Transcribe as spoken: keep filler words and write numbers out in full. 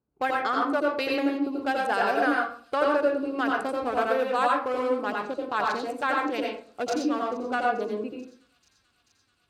पण आमचो पेमेंट तुमकां जालो ना तो तर तुमी मातसो थोडो वेळ वाट पळोवन मातशें पाशेंस काडचें अशी हांव तुमकां विनंती